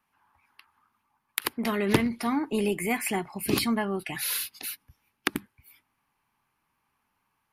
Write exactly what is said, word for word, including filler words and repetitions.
Dans le même temps, il exerce la profession d'avocat.